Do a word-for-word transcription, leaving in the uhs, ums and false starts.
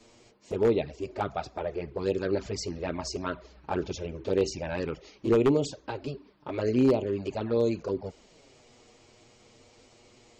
cebolla, es decir, capas, para que poder dar una flexibilidad máxima a nuestros agricultores y ganaderos. Y lo venimos aquí, a Madrid, a reivindicarlo y con